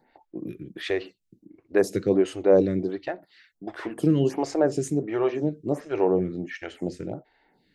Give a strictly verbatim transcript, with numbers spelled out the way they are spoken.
şey destek alıyorsun değerlendirirken. Bu kültürün oluşması meselesinde biyolojinin nasıl bir rol oynadığını düşünüyorsun mesela?